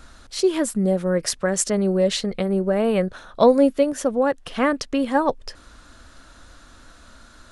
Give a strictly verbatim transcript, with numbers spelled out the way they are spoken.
She has never expressed any wish in any way and only thinks of what can't be helped.